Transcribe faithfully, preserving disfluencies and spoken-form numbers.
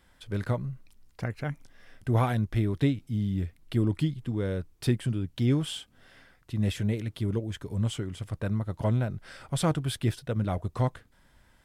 Så velkommen. Tak, tak. Du har en P H D i geologi. Du er tilknyttet GEOS, de nationale geologiske undersøgelser for Danmark og Grønland. Og så har du beskæftiget dig med Lauke Koch,